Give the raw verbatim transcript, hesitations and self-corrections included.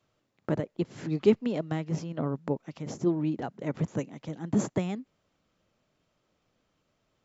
But uh, if you give me a magazine or a book, I can still read up everything. I can understand